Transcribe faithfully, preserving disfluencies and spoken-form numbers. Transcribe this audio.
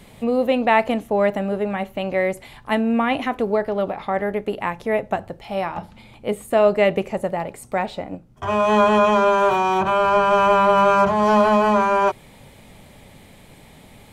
Moving back and forth and moving my fingers, I might have to work a little bit harder to be accurate, but the payoff is so good because of that expression.